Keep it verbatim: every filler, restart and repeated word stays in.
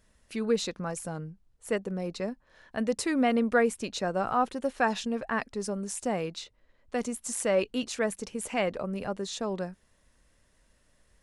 "If you wish it, my son," said the Major, and the two men embraced each other after the fashion of actors on the stage, that is to say, each rested his head on the other's shoulder.